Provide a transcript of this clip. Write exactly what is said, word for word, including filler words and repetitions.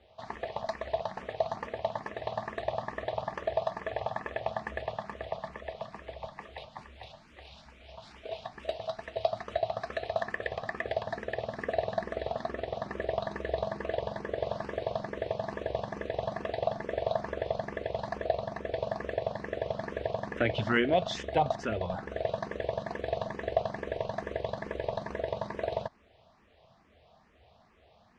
Thank you very much, Dampfzauber.